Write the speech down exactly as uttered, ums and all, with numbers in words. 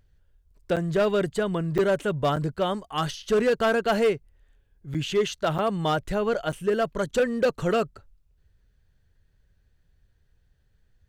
तंजावरच्या मंदिराचं बांधकाम आश्चर्यकारक आहे, विशेषतः माथ्यावर असलेला प्रचंड खडक.